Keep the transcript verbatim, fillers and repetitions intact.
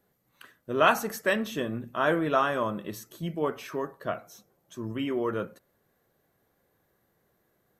The last extension I rely on is keyboard shortcuts to reorder